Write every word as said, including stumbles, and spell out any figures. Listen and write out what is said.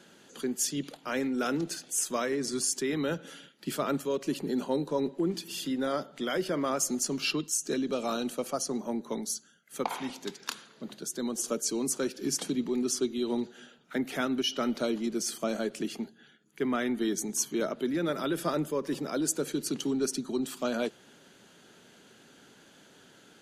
Prinzip ein Land, zwei Systeme, die Verantwortlichen in Hongkong und China gleichermaßen zum Schutz der liberalen Verfassung Hongkongs verpflichtet. Und das Demonstrationsrecht ist für die Bundesregierung ein Kernbestandteil jedes freiheitlichen Gemeinwesens. Wir appellieren an alle Verantwortlichen, alles dafür zu tun, dass die Grundfreiheit